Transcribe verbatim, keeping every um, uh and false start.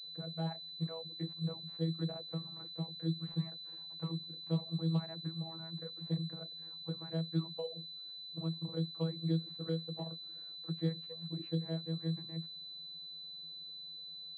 Got back, you know, it's no secret. I don't know, don't big percent. Those that don't, we might have to more than ten percent cut. We might have to do both. Once Louis Clayton gives us the rest of our projections, we should have him in the next